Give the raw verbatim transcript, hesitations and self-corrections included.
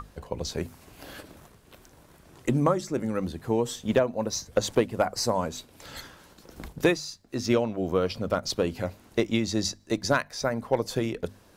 equality. In most living rooms, of course, you don't want a, a speaker that size. This is the on-wall version of that speaker. It uses exact same quality of